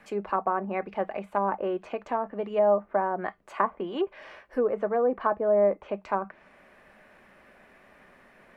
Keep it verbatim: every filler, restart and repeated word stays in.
to pop on here because I saw a TikTok video from Teffy, who is a really popular TikTok